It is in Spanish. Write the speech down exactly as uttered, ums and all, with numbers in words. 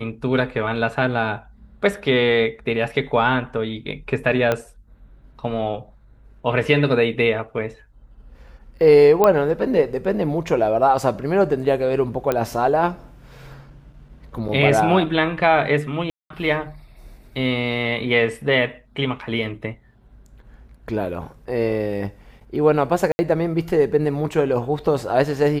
pintura que va en la sala, pues que dirías que cuánto y que, que estarías como ofreciendo de idea, pues. Eh, bueno, depende, depende mucho, la verdad. O sea, primero tendría que ver un poco la sala, como Es muy para... blanca, es muy amplia eh, y es de clima caliente. Claro. Eh, y bueno, pasa que ahí también, viste, depende mucho de los gustos. A veces es